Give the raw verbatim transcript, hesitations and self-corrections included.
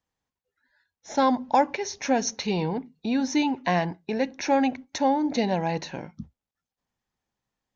Some orchestras tune using an electronic tone generator.